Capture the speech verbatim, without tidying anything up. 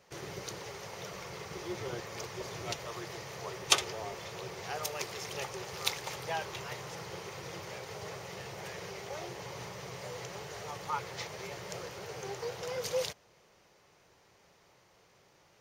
Usually, this is not covered before you get lost. So I don't like this connected front. You got to nice something you can do that for. I'll pocket it.